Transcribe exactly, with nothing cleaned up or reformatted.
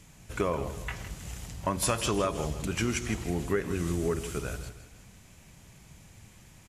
go on such a level, the Jewish people were greatly rewarded for that.